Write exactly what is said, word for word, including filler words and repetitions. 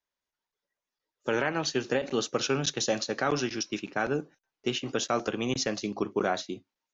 Perdran els seus drets les persones que sense causa justificada deixin passar el termini sense incorporar-s'hi.